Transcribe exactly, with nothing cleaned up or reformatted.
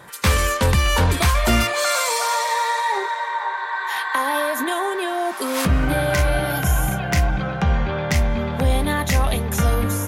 I've known your goodness when I draw in close.